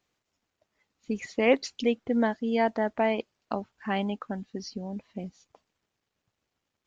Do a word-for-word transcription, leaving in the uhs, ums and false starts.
Sich selbst legte Maria dabei auf keine Konfession fest.